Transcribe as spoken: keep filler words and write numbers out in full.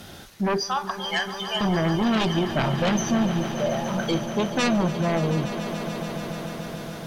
Le centre est actuellement dirigé par Vincent Duterre et Stéphane Jarry.